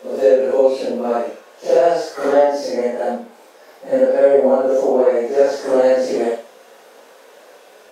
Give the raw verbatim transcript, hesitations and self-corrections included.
David Ocean by just glancing at them in a very wonderful way, just glancing at